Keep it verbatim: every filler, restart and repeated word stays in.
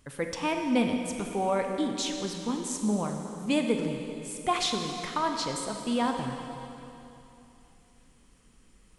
for ten minutes before each was once more vividly, specially conscious of the other.